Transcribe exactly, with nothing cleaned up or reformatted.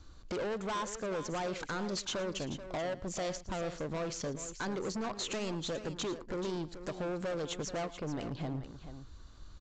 The old rascal, his wife, and his children all possessed powerful voices, and it was not strange that the Duke believed the whole village was welcoming him.